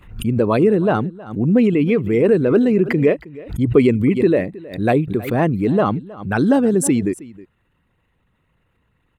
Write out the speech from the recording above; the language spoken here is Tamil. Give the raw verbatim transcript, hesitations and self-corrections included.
இந்த வயர் எல்லாம் உண்மையிலேயே வேற லெவல்ல இருக்குங்க. இப்ப என் வீட்டுல லைட், ஃபேன் எல்லாம் நல்லா வேலை செய்யுது.